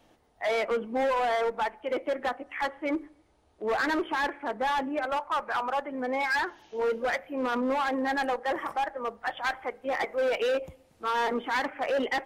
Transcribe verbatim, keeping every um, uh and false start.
اسبوع وبعد كده ترجع تتحسن، وانا مش عارفه ده ليه علاقه بامراض المناعه، ودلوقتي ممنوع ان انا لو جالها برد ما ببقاش عارفه اديها ادويه ايه، مش عارفه ايه الاكل